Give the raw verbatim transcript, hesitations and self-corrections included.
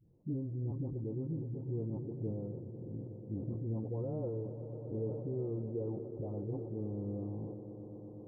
Il y a une dimension pédagogique, surtout dans ces endroits-là. Est-ce qu'il y a, par exemple,